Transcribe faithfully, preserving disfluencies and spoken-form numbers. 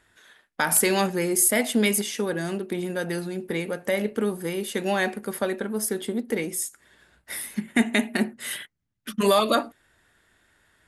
Passei uma vez sete meses chorando, pedindo a Deus um emprego, até ele prover. Chegou uma época que eu falei pra você, eu tive três. Logo, a-